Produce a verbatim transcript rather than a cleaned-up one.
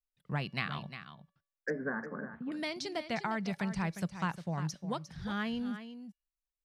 right now. Right now. Exactly. You mentioned that there are different types of platforms. What kinds